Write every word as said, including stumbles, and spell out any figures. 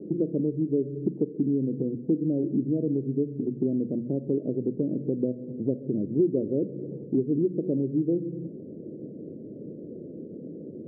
tylko możliwość szybko przyjmujemy ten sygnał i w miarę możliwości wysyłamy tam papel, ażeby tę osobę zatrzymać. Druga rzecz, jeżeli jest taka możliwość,